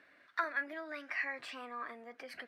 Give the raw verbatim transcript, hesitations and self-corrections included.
Um, I'm gonna link her channel in the description.